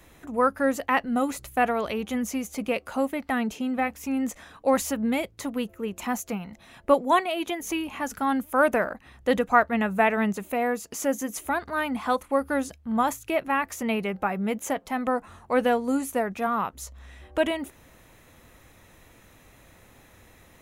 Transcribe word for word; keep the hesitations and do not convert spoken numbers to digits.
Workers at most federal agencies to get COVID nineteen vaccines or submit to weekly testing. But one agency has gone further. The Department of Veterans Affairs says its frontline health workers must get vaccinated by mid-September or they'll lose their jobs. But in